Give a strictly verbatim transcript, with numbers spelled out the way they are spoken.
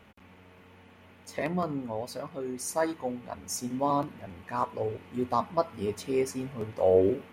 請問我想去西貢銀線灣仁甲路要搭乜嘢車先去到